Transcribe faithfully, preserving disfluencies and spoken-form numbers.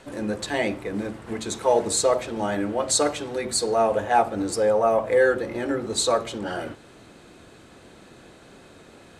in the tank, and it, which is called the suction line. And what suction leaks allow to happen is they allow air to enter the suction line.